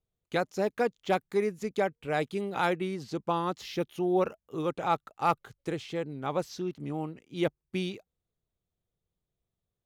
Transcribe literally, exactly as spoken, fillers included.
کیٛاہ ژٕ ہیٚککھا چیک کٔرتھ زِ کیٛاہ ٹریکنگ آٮٔۍ ڈی زٕ، پانژھ، شے، ژور، أٹھ، اکھ، اکھ، ترے، شے، نوَ، سۭتۍ میٚون ایی ایف پی او